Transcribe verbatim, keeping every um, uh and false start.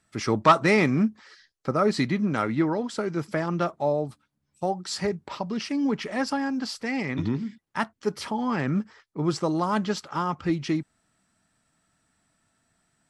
for sure. But then, for those who didn't know, you're also the founder of Hogshead Publishing, which, as I understand, mm-hmm. at the time, it was the largest R P G